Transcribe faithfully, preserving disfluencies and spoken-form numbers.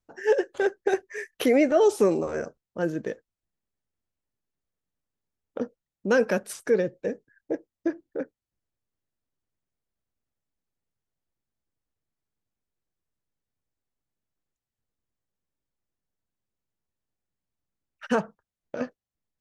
君どうすんのよ、マジで。なんか作れって。